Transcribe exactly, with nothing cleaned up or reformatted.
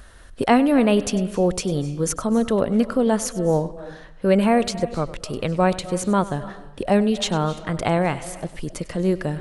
The owner in eighteen fourteen was Commodore Nicholas Waugh, who inherited the property in right of his mother, the only child and heiress of Peter Kaluga.